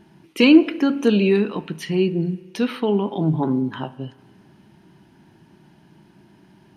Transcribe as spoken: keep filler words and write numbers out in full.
Tink dat de lju op 't heden te folle omhannen hawwe.